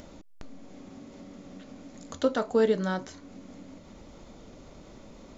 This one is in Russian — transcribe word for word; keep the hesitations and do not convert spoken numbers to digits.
кто такой ренат